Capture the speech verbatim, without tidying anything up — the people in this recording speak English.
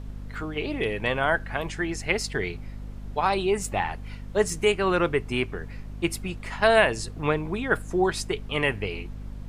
created in our country's history. Why is that? Let's dig a little bit deeper. It's because when we are forced to innovate